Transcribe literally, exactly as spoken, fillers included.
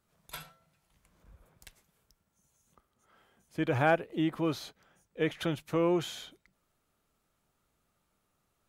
theta hat equals X transpose